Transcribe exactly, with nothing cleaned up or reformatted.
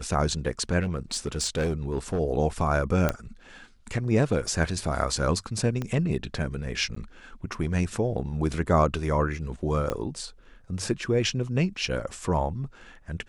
a thousand experiments that a stone will fall or fire burn, can we ever satisfy ourselves concerning any determination which we may form with regard to the origin of worlds, and the situation of nature from, and